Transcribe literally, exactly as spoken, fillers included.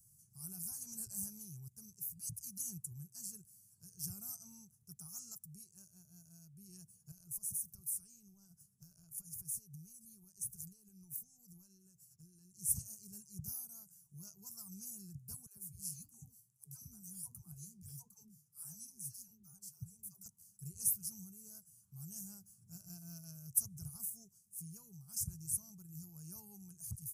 على غاية من الأهمية، وتم إثبات إدانته من أجل جرائم تتعلق بالفصل ستة وتسعين وفساد مالي واستغلال النفوذ والإساءة إلى الإدارة ووضع مال الدولة في جيبه، وتم الحكم عليه بحكم عامين سجن بعد شهرين فقط. رئاسة الجمهورية معناها تصدر عفو في يوم عشرة ديسمبر اللي هو يوم الاحتفال